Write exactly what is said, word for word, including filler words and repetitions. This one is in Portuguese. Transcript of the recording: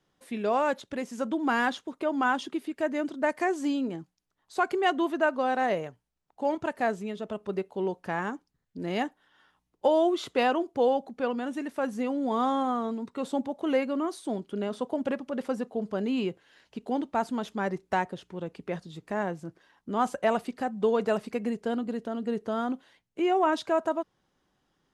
filhote precisa do macho, porque é o macho que fica dentro da casinha. Só que minha dúvida agora é: compra a casinha já para poder colocar, né? Ou espera um pouco, pelo menos ele fazer um ano, porque eu sou um pouco leiga no assunto, né? Eu só comprei para poder fazer companhia, que quando passa umas maritacas por aqui perto de casa, nossa, ela fica doida, ela fica gritando, gritando, gritando, e eu acho que ela estava